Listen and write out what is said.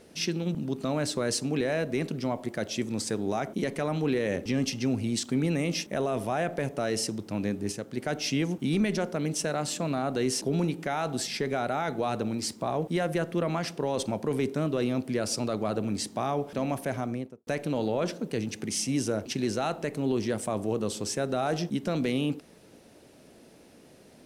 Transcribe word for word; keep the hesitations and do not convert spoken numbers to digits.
num botão S O S Mulher dentro de um aplicativo no celular, e aquela mulher, diante de um risco iminente, ela vai apertar esse botão dentro desse aplicativo e imediatamente será acionada. Esse comunicado chegará à Guarda Municipal e à viatura mais próxima, aproveitando aí a ampliação da Guarda Municipal. Então é uma ferramenta tecnológica que a gente precisa utilizar a tecnologia a favor da sociedade e também